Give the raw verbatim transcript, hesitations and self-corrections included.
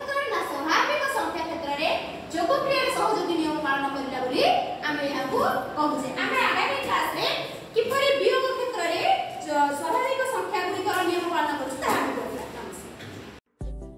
स्वाभाविक संख्या क्षेत्र में जोगक्रिया सहयोगी नियम पालन करला बोली आमे याकू कहूचे। आमे आगामी क्लास रे किपरि वियोग क्षेत्र रे स्वाभाविक संख्या गुडी नियम पालन करछु।